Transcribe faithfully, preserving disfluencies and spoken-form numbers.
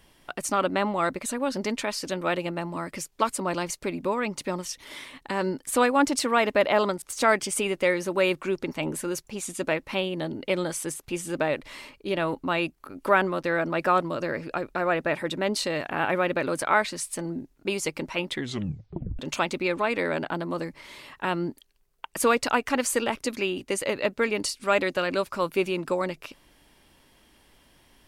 It's not a memoir because I wasn't interested in writing a memoir because lots of my life's pretty boring, to be honest. Um, so I wanted to write about elements, started to see that there is a way of grouping things. So there's pieces about pain and illness, there's pieces about, you know, my grandmother and my godmother. I, I write about her dementia. Uh, I write about loads of artists and music and painters and, and trying to be a writer and, and a mother. Um, so I, t- I kind of selectively, there's a, a brilliant writer that I love called Vivian Gornick.